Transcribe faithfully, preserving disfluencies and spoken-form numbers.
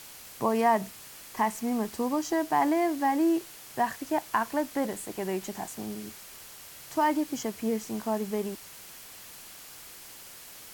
باید تصمیم تو باشه، بله، ولی وقتی که عقلت برسه که داری چه تصمیم میگیری. تو اگه پیش پیرسینگ کاری بری